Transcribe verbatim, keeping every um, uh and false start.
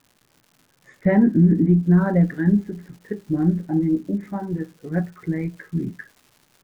Stanton liegt nahe der Grenze zu Piedmont an den Ufern des Red Clay Creek.